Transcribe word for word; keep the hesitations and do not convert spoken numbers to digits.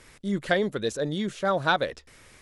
You came for this, and you shall have it.